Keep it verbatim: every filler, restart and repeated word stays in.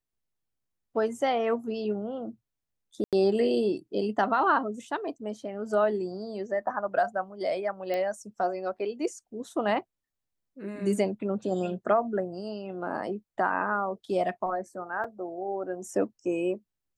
Pois é, eu vi um que ele ele tava lá, justamente mexendo os olhinhos, né? Tava no braço da mulher e a mulher assim fazendo aquele discurso, né? Hum. Dizendo que não tinha nenhum problema e tal, que era colecionadora, não sei o quê.